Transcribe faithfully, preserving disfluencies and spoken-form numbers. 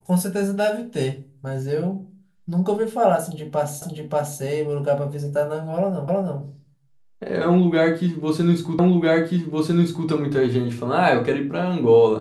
Com certeza deve ter, mas eu nunca ouvi falar assim, de, passe- de passeio, um lugar para visitar na Angola, não. Angola, não. É um lugar que você não escuta, é um lugar que você não escuta muita gente falando, ah, eu quero ir para Angola.